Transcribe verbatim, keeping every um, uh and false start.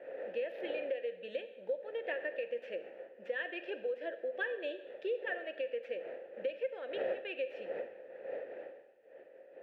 Gas সিলিন্ডারের বিলে গোপনে টাকা কেটেছে, যা দেখে বোঝার উপায় নেই কী কারণে কেটেছে। দেখে তো আমি ক্ষেপে গেছি।